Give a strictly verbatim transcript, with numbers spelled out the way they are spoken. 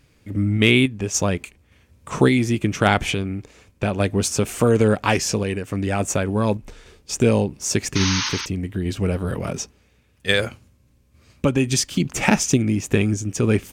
made this like crazy contraption that like was to further isolate it from the outside world. Still sixteen, fifteen degrees, whatever it was. Yeah. But they just keep testing these things until they